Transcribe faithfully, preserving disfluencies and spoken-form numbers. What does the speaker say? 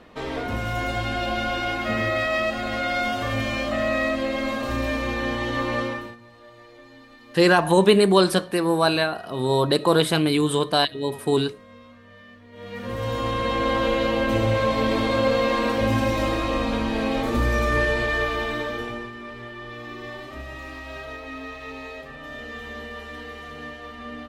फिर आप वो भी नहीं बोल सकते, वो वाला वो डेकोरेशन में यूज होता है वो फूल।